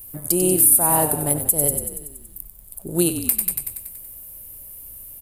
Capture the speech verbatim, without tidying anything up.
defragmented, weak,